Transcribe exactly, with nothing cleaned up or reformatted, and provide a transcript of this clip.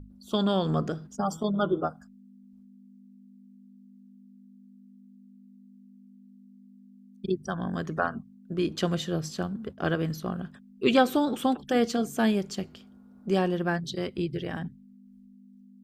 Sonu olmadı. Sen sonuna bir bak. İyi tamam hadi ben bir çamaşır asacağım. Bir ara beni sonra. Ya son son kutuya çalışsan yetecek. Diğerleri bence iyidir yani.